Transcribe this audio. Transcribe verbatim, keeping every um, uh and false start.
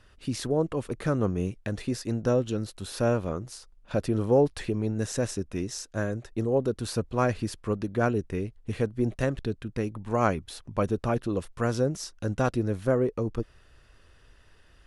His want of economy and his indulgence to servants had involved him in necessities, and, in order to supply his prodigality, he had been tempted to take bribes by the title of presents, and that in a very open